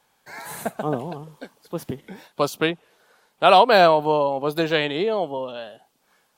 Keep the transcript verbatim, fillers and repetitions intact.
Ah non, hein. C'est pas si pire. Pas si pire. Alors, mais on va, on va se déjeuner, on va, euh,